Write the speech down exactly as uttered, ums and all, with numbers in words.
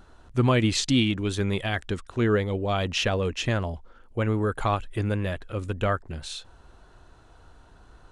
The mighty steed was in the act of clearing a wide, shallow channel when we were caught in the net of the darkness.